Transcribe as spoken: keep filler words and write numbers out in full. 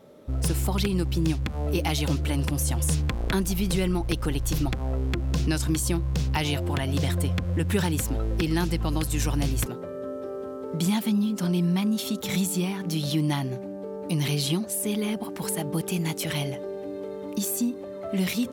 se forger une opinion et agir en pleine conscience, individuellement et collectivement. Notre mission, agir pour la liberté, le pluralisme et l'indépendance du journalisme. Bienvenue dans les magnifiques rizières du Yunnan, une région célèbre pour sa beauté naturelle. Ici, le rythme